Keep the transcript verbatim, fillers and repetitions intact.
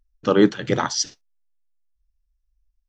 طريقتها كده على السريع.